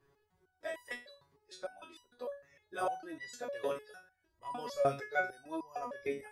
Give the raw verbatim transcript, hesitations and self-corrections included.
Perfecto, exclamó el inspector. La orden es categórica. Vamos a atacar de nuevo a la pequeña